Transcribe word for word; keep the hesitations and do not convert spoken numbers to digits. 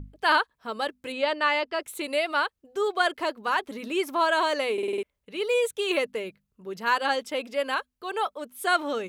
तऽ हमर प्रिय नायकक सिनेमा दू बरखक बाद रिलीज भऽ रहल अछि। रिलीज की हेतैक, बुझा रहल छैक जेना कोनो उत्सव होय।